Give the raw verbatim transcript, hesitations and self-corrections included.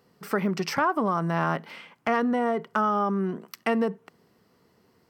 for him to travel on that, and that um, and that